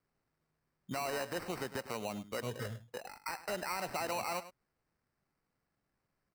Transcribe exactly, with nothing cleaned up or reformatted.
No, yeah, this was a different one, but okay. I, and honestly, I don't, I don't.